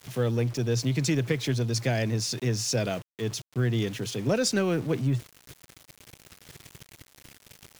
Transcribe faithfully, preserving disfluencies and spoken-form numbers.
for a link to this, and you can see the pictures of this guy and his his setup. It's pretty interesting. Let us know what you